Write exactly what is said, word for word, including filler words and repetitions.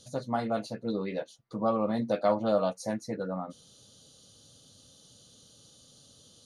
Aquestes mai van ser produïdes, probablement a causa de l'absència de demanda.